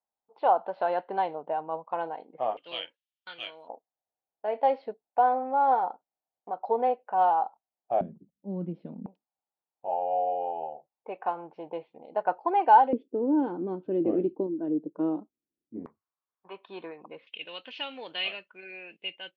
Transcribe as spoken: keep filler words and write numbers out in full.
こっちは私はやってないのであんま分からないんですけど、はい、あの、はい、大体出版は、まあ、コネか、はい、オーディションって感じですね。だからコネがある人は、まあ、それで売り込んだりとかできるんですけど、私はもう大学出た